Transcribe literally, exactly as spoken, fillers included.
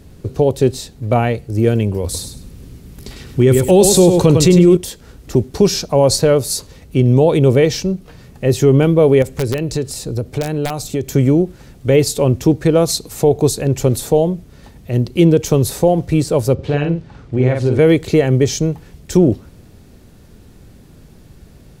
supported by the earning growth. We have, we have also, also continued, continued to push ourselves in more innovation. As you remember, we have presented the plan last year to you based on two pillars, focus and transform. And in the transform piece of the plan, we have the very clear ambition to